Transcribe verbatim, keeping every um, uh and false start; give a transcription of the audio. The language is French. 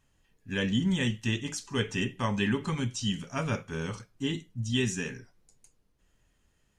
La ligne a été exploitée par des locomotives à vapeur et diesel.